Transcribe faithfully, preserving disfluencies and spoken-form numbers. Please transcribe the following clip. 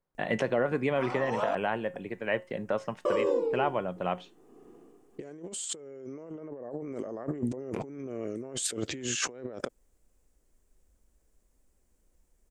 انت جربت الجيم قبل كده؟ يعني انت لعل قبل كده لعبت؟ يعني انت اصلا في الطبيعي بتلعب ولا ما بتلعبش؟ يعني بص، آه، النوع اللي انا بلعبه من الالعاب ربما يكون آه، نوع استراتيجي شويه، بيعتمد